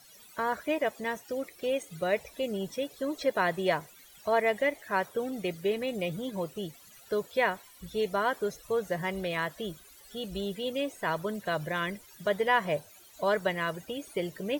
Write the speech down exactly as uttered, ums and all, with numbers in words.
आखिर अपना suitcase birth के नीचे क्यों छिपा दिया, और अगर खातून डिब्बे में नहीं होती तो क्या ये बात उसको ज़हन में आती कि बीवी ने साबुन का ब्रांड बदला है और बनावटी सिल्क में